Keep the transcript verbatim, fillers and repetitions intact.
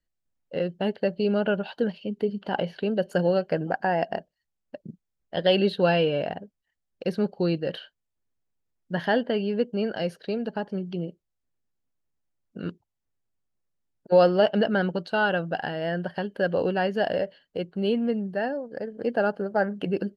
فاكرة في مرة رحت مكان تاني بتاع ايس كريم، بس هو كان بقى غالي شوية يعني، اسمه كويدر. دخلت اجيب اتنين ايس كريم، دفعت مية جنيه. م- والله لا، ما انا ما كنتش اعرف بقى يعني، دخلت بقول عايزة اتنين من ده، ومش عارف ايه، طلعت دفعت مية جنيه.